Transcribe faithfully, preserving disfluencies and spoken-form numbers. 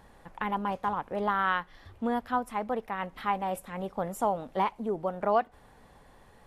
อนามัยตลอดเวลาเมื่อเข้าใช้บริการภายในสถานีขนส่งและอยู่บนรถ